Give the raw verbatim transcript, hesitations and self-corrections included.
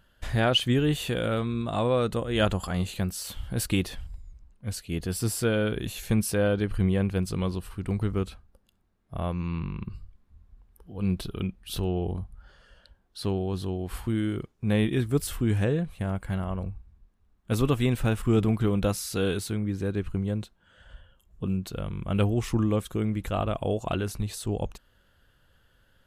Ja, schwierig, ähm, aber doch, ja doch, eigentlich ganz, es geht. Es geht. Es ist, äh, ich finde es sehr deprimierend, wenn es immer so früh dunkel wird. Ähm, und, und so, so, so früh, nee, wird's früh hell? Ja, keine Ahnung. Es wird auf jeden Fall früher dunkel und das äh, ist irgendwie sehr deprimierend. Und ähm, an der Hochschule läuft irgendwie gerade auch alles nicht so optimal.